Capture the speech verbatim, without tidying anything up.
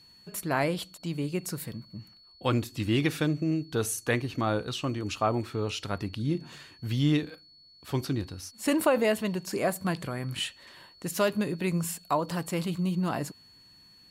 leicht, die Wege zu finden. Und die Wege finden, das, denke ich mal, ist schon die Umschreibung für Strategie. Wie funktioniert das? Sinnvoll wäre es, wenn du zuerst mal träumst. Das sollte man übrigens auch tatsächlich nicht nur als